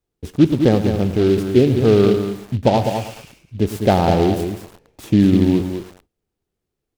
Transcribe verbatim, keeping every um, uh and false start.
this group of bounty hunters in her boss disguise to